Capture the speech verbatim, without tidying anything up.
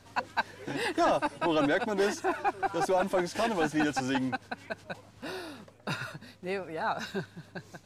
Ja, woran merkt man das? Dass du anfängst, Karnevalslieder zu singen. Nee, ja.